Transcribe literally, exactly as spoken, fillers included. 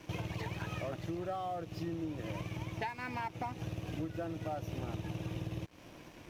और चूड़ा और चीनी है। क्या नाम है आपका? गुजन पासवान।